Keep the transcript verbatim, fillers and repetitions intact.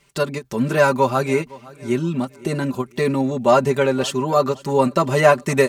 ಡಾಕ್ಟರ್ಗೆ ತೊಂದ್ರೆ ಆಗೋ ಹಾಗೆ ಎಲ್ ಮತ್ತೆ ನಂಗ್ ಹೊಟ್ಟೆ ನೋವು ಬಾಧೆಗಳೆಲ್ಲ ಶುರುವಾಗತ್ವೋ ಅಂತ ಭಯ ಆಗ್ತಿದೆ.